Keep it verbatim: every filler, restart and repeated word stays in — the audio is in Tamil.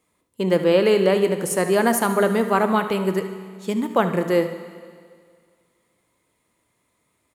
இந்த வேலையில எனக்கு சரியான சம்பளமே வர மாட்டேங்குது. என்ன பண்றது?